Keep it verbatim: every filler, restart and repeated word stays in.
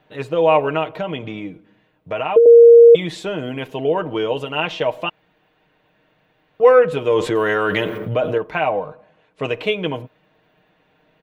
as though I were not coming to you. But I will you soon, if the Lord wills, and I shall find words of those who are arrogant, but their power. For the kingdom of